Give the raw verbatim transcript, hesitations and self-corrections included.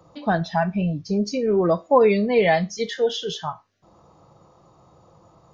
这款产品已经进入了货运内燃机车市场。